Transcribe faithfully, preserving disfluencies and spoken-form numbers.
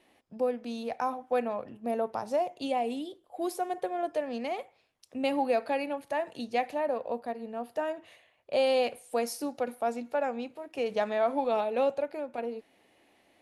volví a, bueno, me lo pasé y ahí justamente me lo terminé, me jugué Ocarina of Time y ya claro, Ocarina of Time eh, fue súper fácil para mí porque ya me había jugado al otro que me pareció.